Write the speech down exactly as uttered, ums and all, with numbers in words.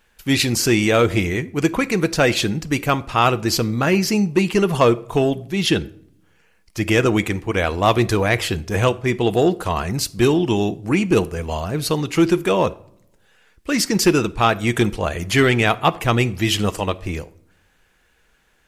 Vision C E O here with a quick invitation to become part of this amazing beacon of hope called Vision. Together we can put our love into action to help people of all kinds build or rebuild their lives on the truth of God. Please consider the part you can play during our upcoming Vision-a-thon appeal.